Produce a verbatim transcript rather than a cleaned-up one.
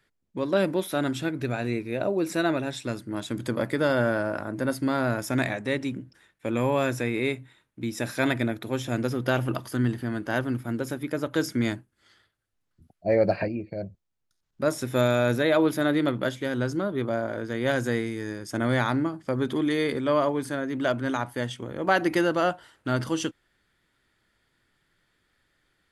والله بص، انا مش هكدب عليك، هي اول سنه ملهاش لازمه عشان بتبقى كده. عندنا اسمها سنه اعدادي، فاللي هو زي ايه، بيسخنك انك تخش هندسه وتعرف الاقسام اللي فيها، ما انت عارف ان في هندسه في كذا قسم يعني. ايوه ده حقيقي فعلا. بس فزي اول سنه دي ما بيبقاش ليها لازمه، بيبقى زيها زي ثانويه عامه، فبتقول ايه اللي هو اول سنه دي لا بنلعب فيها شويه، وبعد كده بقى لما تخش